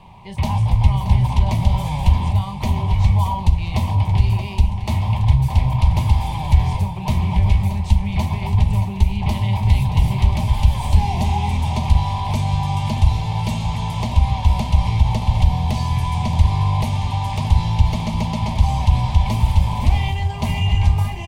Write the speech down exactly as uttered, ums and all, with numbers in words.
It's lost a promise, lover. It's gone cold, but you wanna get away. Just don't believe everything that you read, baby. Don't believe anything that you say. Rain in the rain in the mighty.